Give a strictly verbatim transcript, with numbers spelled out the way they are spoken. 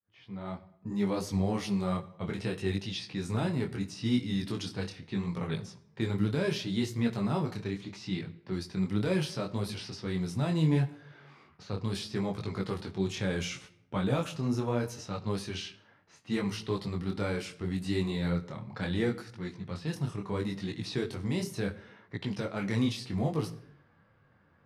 Невозможно, обретя теоретические знания, прийти и тут же стать эффективным управленцем. Ты наблюдаешь, и есть мета-навык — это рефлексия. То есть ты наблюдаешь, соотносишь со своими знаниями, соотносишь с тем опытом, который ты получаешь в полях, что называется, соотносишь с тем, что ты наблюдаешь в поведении там, коллег, твоих непосредственных руководителей, и все это вместе каким-то органическим образом